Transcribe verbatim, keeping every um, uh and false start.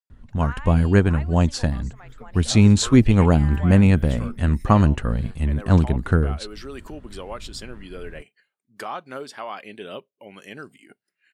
marked by a ribbon of white sand, were seen sweeping around many a bay and promontory in elegant curves. It was really cool because I watched this interview the other day. God knows how I ended up on the interview.